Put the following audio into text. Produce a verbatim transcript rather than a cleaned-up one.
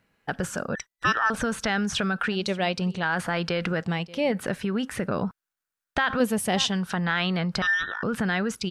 episode. It also stems from a creative writing class I did with my kids a few weeks ago. That was a session for nine and ten year olds, and I was teaching